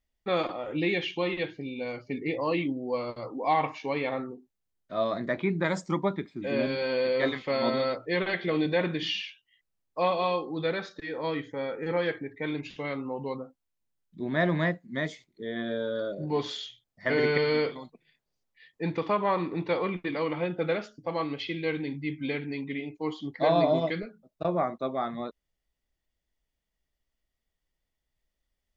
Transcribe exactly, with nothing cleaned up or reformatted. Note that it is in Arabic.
أنا ليا شويه في ال في الاي اي واعرف شويه عنه. اه انت اكيد درست روبوتكس بما انك آه، بتتكلم في الموضوع ده. فايه رايك لو ندردش؟ اه اه ودرست اي اي، فايه رايك نتكلم شويه عن الموضوع ده؟ وماله مات ماشي أه... بص. تحب تتكلم في آه، الموضوع؟ انت طبعا انت قول لي الاول، هل انت درست طبعا ماشين ليرنينج، ديب ليرنينج، رينفورسمنت ليرنينج اه اه وكده؟ طبعا طبعا.